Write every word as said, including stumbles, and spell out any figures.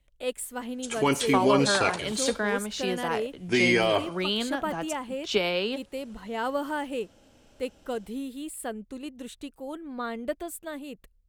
twenty-one seconds. On Instagram, she is at the uh, Green. That's J. ते भयावह आहे. ते कधीही संतुलित दृष्टिकोन मांडतच नाहीत.